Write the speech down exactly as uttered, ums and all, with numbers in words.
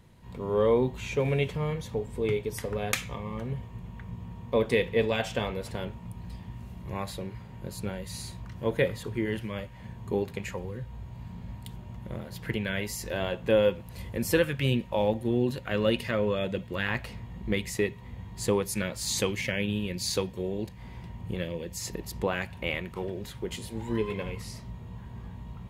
broke so many times. Hopefully it gets to latch on. Oh, it did. It latched on this time. Awesome. That's nice. Okay, so here's my gold controller. Uh, it's pretty nice. Uh, the instead of it being all gold, I like how uh, the black makes it so it's not so shiny and so gold. You know, it's it's black and gold, which is really nice.